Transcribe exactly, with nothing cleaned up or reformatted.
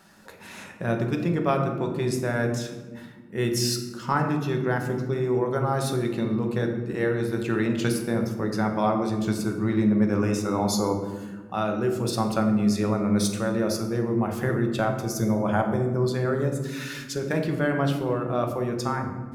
Uh, the good thing about the book is that it's kind of geographically organized, so you can look at the areas that you're interested in. For example, I was interested really in the Middle East, and also I lived for some time in New Zealand and Australia, so they were my favorite chapters to know what happened in those areas. So thank you very much for uh, for your time.